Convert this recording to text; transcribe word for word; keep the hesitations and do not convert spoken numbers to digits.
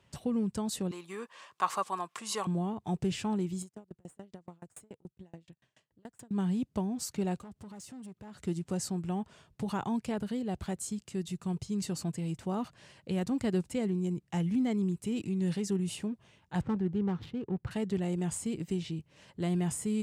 trop longtemps sur les lieux, parfois pendant plusieurs mois, empêchant les visiteurs de passage d'avoir accès aux plages. Lac Sainte-Marie pense que la corporation du parc du Poisson Blanc pourra encadrer la pratique du camping sur son territoire et a donc adopté à l'unanimité une résolution afin de démarcher auprès de la M R C V G. La M R C